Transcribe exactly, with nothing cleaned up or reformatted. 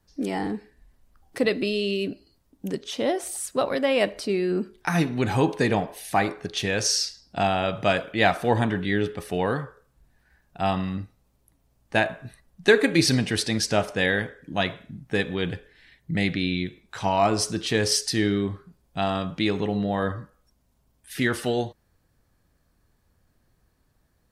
Yeah. Could it be the Chiss? What were they up to? I would hope they don't fight the Chiss. Uh, but yeah, four hundred years before. Um, that there could be some interesting stuff there, like that would maybe cause the Chiss to uh, be a little more fearful.